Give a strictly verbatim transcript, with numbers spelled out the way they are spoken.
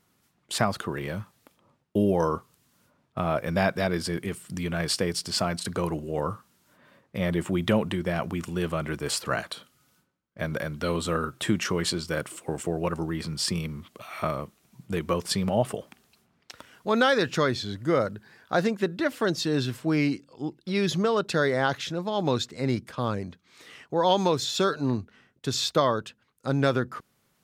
South Korea, or uh, and that that is if the United States decides to go to war, and if we don't do that, we live under this threat, and and those are two choices that for for whatever reason seem uh, they both seem awful. Well, neither choice is good. I think the difference is if we use military action of almost any kind, we're almost certain to start another